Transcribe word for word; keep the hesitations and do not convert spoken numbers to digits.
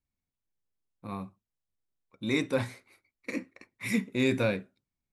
اه. ليه طيب؟ ايه طيب؟